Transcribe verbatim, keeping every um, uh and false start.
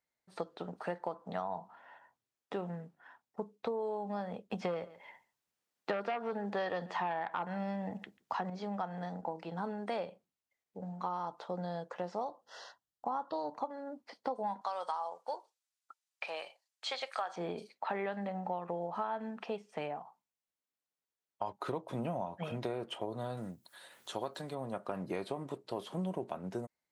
그래서 좀 그랬거든요. 좀 보통은 이제 여자분들은 잘 안 관심 갖는 거긴 한데 뭔가 저는 그래서 과도 컴퓨터공학과로 나오고 이렇게 취직까지 관련된 거로 한 케이스예요. 아, 그렇군요. 아, 네. 근데 저는 저 같은 경우는 약간 예전부터 손으로 만드는